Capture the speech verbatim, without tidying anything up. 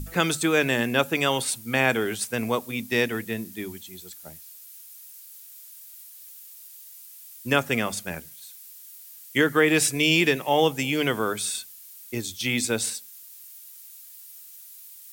comes to an end, nothing else matters than what we did or didn't do with Jesus Christ. Nothing else matters. Your greatest need in all of the universe is Jesus